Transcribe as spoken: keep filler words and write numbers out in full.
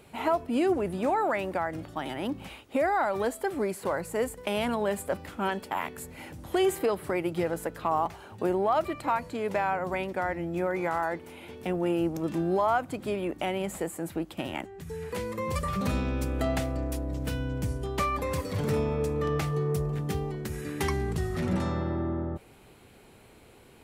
help you with your rain garden planning, here are a list of resources and a list of contacts. Please feel free to give us a call. We'd love to talk to you about a rain garden in your yard, and we would love to give you any assistance we can.